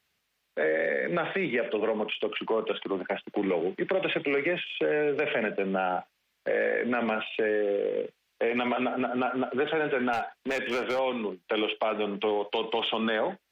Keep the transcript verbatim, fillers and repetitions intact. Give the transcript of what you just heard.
ε, να φύγει από το δρόμο της τοξικότητας και του διχαστικού λόγου. Οι πρώτες επιλογές ε, δεν φαίνεται να, ε, να μας... Ε, ε, να, να, να, να, δεν φαίνεται να, να επιβεβαιώνουν τέλος πάντων το, το τόσο νέο.